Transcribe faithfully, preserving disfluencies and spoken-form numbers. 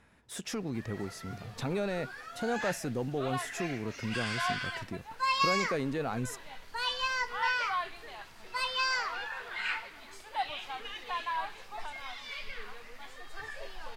수출국이 되고 있습니다. 작년에 천연가스 넘버원 수출국으로 등장했습니다. 드디어. 그러니까 이제는 안 쓰...